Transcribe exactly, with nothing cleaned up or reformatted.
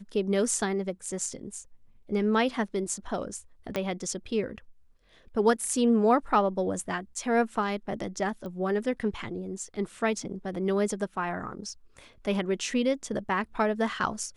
gave no sign of existence, and it might have been supposed that they had disappeared. But what seemed more probable was that, terrified by the death of one of their companions and frightened by the noise of the firearms, they had retreated to the back part of the house